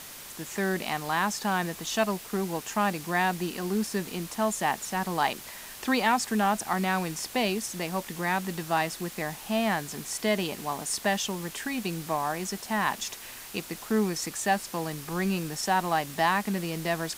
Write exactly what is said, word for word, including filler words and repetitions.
It's the third and last time that the shuttle crew will try to grab the elusive Intelsat satellite. Three astronauts are now in space. They hope to grab the device with their hands and steady it while a special retrieving bar is attached. If the crew is successful in bringing the satellite back into the Endeavour's